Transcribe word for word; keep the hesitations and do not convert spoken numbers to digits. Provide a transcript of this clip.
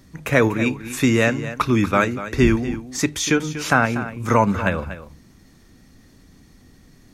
cewri, ffien, clwyfau, piw, sipsiwn, llai, fronhaul.